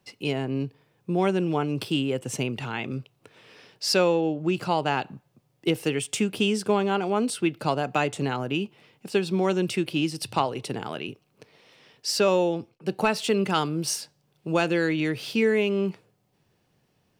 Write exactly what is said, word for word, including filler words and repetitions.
in more than one key at the same time. So we call that, if there's two keys going on at once, we'd call that bitonality. If there's more than two keys, it's polytonality. So the question comes whether you're hearing